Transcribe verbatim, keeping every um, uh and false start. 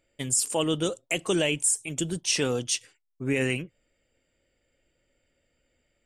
Christians follow the acolytes into the church wearing